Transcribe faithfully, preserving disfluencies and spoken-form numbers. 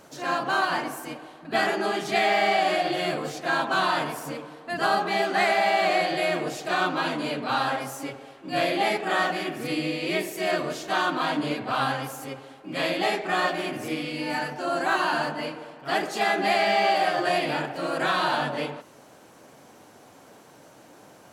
Шкабарці, бернужелі у шкабарці, добілелі у шкамані барці, гейлей правірдіся у шкамані барці, гейлей правірді артуради, карчамелей артуради.